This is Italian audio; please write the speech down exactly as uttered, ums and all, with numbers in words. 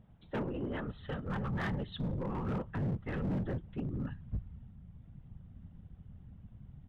Questa Williams ma non ha nessun ruolo all'interno del team.